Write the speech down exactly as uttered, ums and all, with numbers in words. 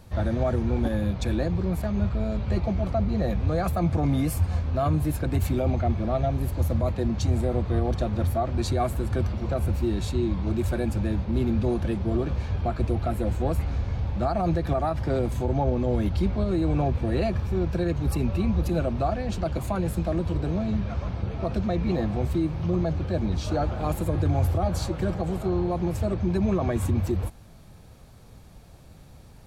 care nu are un nume celebru, înseamnă că te-ai comportat bine. Noi asta am promis, n-am zis că defilăm în campionat, n-am zis că o să batem cinci zero pe orice adversar, deși astăzi cred că putea să fie și o diferență de minim două trei goluri, la câte ocazii au fost. Dar am declarat că formăm o nouă echipă, e un nou proiect, trebuie puțin timp, puțină răbdare și dacă fanii sunt alături de noi, cu atât mai bine, vom fi mult mai puternici. Și astăzi au demonstrat și cred că a fost o atmosferă cum de mult l-am mai simțit.